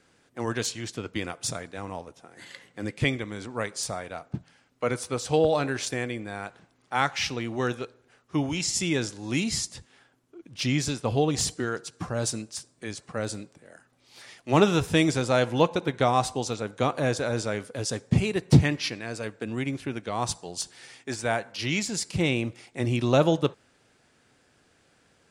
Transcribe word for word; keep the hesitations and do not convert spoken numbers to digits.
And we're just used to it being upside down all the time. And the kingdom is right side up. But it's this whole understanding that actually we're the, who we see as least, Jesus, the Holy Spirit's presence is present there. One of the things, as I've looked at the Gospels, as I've got, as as I've as I've paid attention, as I've been reading through the Gospels, is that Jesus came and he leveled the